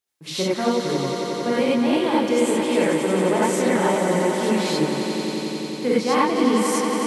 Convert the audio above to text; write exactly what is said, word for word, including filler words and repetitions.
Shikoku, but it may have disappeared from the western island of Kyushu. The Japanese